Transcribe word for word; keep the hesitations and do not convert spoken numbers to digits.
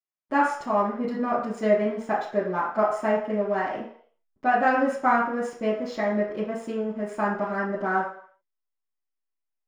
Thus Tom, who did not deserve any such good luck, got safely away. But though his father was spared the shame of ever seeing his son behind the bars